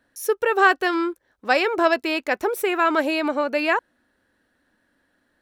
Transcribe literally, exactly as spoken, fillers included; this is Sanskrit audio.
सुप्रभातम्, वयं भवते कथं सेवामहे, महोदय?